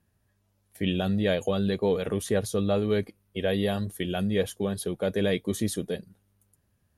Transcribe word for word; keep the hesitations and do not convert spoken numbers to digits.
Finlandia hegoaldeko errusiar soldaduek irailean Finlandia eskuan zeukatela ikusi zuten.